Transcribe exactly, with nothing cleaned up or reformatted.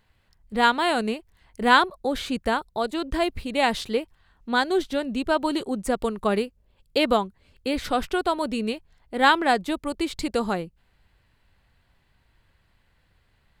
রামায়ণে, রাম ও সীতা অযোধ্যায় ফিরে আসলে মানুষজন দীপাবলি উদযাপন করে এবং এর ষষ্ঠতম দিনে রামরাজ্য প্রতিষ্ঠিত হয়।